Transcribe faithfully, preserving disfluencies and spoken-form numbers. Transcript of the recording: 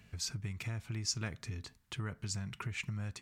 have been carefully selected to represent Krishnamurti